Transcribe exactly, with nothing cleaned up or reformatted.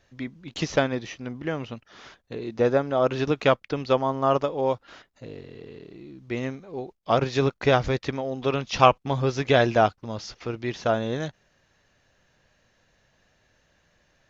bir iki saniye düşündüm biliyor musun? E, dedemle arıcılık yaptığım zamanlarda o e, benim o arıcılık kıyafetime onların çarpma hızı geldi aklıma sıfır bir saniyeliğine.